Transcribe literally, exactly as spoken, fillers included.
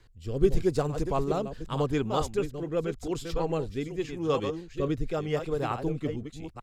যবে থেকে জানতে পারলাম আমাদের মাস্টার্স প্রোগ্রামের কোর্স ছ মাস দেরিতে শুরু হবে, তবে থেকে আমি একেবারে আতঙ্কে ভুগছি।